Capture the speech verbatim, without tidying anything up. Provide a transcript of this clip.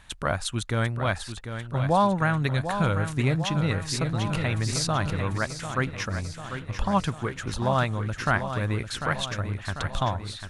Express was going west, was going and while rounding a curve, the engineer suddenly came in sight of a wrecked freight train, a part of which was lying on the track where the express train had to pass.